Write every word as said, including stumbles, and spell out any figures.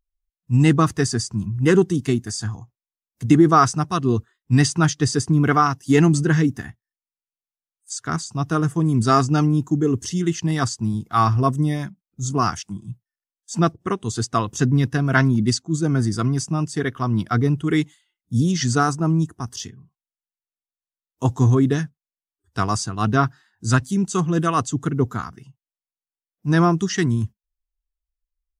Nebavte se s ním, nedotýkejte se ho. Kdyby vás napadl, nesnažte se s ním rvát, jenom zdrhejte. Vzkaz na telefonním záznamníku byl příliš nejasný a hlavně zvláštní. Snad proto se stal předmětem ranní diskuze mezi zaměstnanci reklamní agentury, jíž záznamník patřil. O koho jde? Ptala se Lada, zatímco hledala cukr do kávy. Nemám tušení.